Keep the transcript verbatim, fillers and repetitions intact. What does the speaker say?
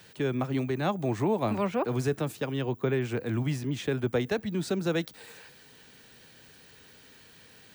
Marion Bénard, bonjour. Bonjour. Vous êtes infirmière au collège Louise Michel de Païta, puis nous sommes avec